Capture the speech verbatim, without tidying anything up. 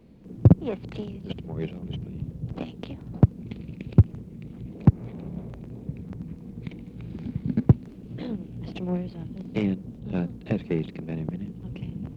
Yes, please. Mister Morgan's office, please. Thank you. Mister Moyer's office. And uh, ask Hayes to come down in a minute. Okay.